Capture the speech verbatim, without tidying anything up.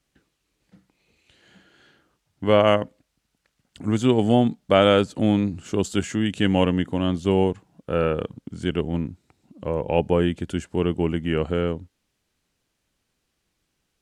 و روز دوم بعد از اون شستشویی که ما رو میکنن زور زیر اون آبایی که توش پر گل گیاهه،